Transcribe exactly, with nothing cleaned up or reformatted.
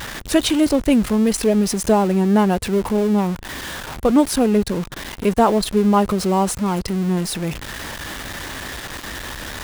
Such a little thing for Mister and Missus Darling and Nana to recall now, but not so little if that was to be Michael's last night in the nursery.